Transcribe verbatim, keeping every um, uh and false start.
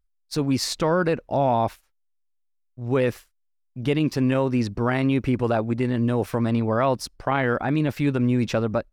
So we started off with getting to know these brand new people that we didn't know from anywhere else prior. I mean, a few of them knew each other, but